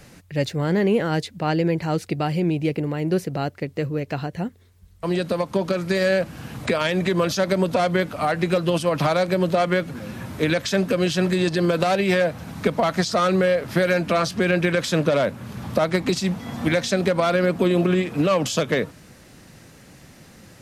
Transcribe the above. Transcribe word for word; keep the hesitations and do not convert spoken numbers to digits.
रजवाना ने आज parliament house के बाहर मीडिया के नुमाइंदों से बात करते हुए कहा था, हम ये तवक्को करते हैं कि आइन की मंशा के मुताबिक आर्टिकल दो सौ अठारह के मुताबिक इलेक्शन कमीशन की ये जिम्मेदारी है कि पाकिस्तान में फेयर एंड ट्रांसपेरेंट इलेक्शन कराए, ताकि किसी इलेक्शन के बारे में कोई उंगली न उठ सके।